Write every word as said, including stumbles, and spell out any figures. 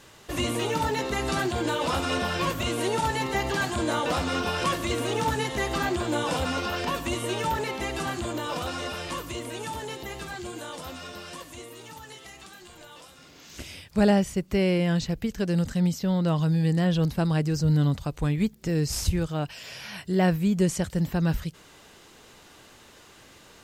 Vizinho ne teclando na wami, vizinho ne teclando na wami, vizinho ne teclando na wami, vizinho ne teclando na wami, vizinho ne teclando na wami, vizinho ne teclando na wami. Voilà, c'était un chapitre de notre émission dans Remue Ménage, Ondes Femmes Radio Zone quatre-vingt-treize point huit euh, sur euh, la vie de certaines femmes africaines.